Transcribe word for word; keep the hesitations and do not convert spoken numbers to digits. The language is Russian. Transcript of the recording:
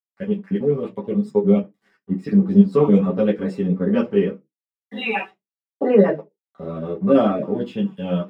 Камиль Климович, ваш покорный слуга, Екатерина Кузнецова и Наталья Красильникова. Ребят, привет. Привет. Привет. А, да, очень а,